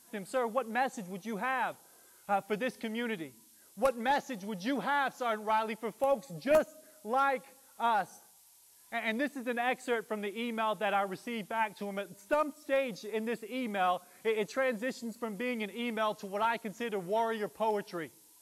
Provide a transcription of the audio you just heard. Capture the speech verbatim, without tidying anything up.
him, sir, what message would you have uh, for this community? What message would you have, Sergeant Riley, for folks just like us? And, and this is an excerpt from the email that I received back to him. At some stage in this email, it, it transitions from being an email to what I consider warrior poetry.